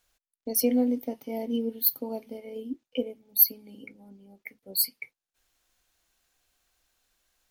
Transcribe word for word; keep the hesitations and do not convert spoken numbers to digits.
Nazionalitateari buruzko galderei ere muzin egingo nioke pozik.